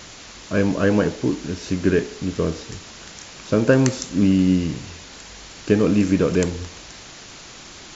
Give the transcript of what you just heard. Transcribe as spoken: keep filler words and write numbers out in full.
I I might put a cigarette, because sometimes we cannot live without them.